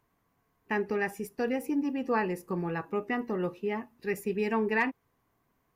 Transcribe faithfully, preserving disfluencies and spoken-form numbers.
Tanto las historias individuales como la propia antología recibieron gran